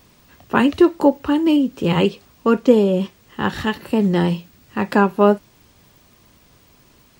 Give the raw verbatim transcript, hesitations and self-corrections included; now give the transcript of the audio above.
Faint o gwpaneidiau o de a chacennau a gafodd